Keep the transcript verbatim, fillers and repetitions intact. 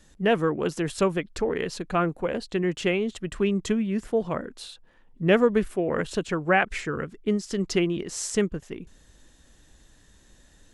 Never was there so victorious a conquest interchanged between two youthful hearts. Never before such a rapture of instantaneous sympathy.